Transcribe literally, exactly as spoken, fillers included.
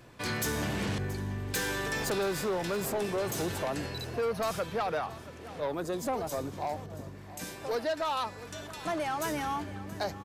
这个是我们松格湖船，这个船很漂亮。我们先上船好，我先到啊，慢点哦，慢点哦。哎。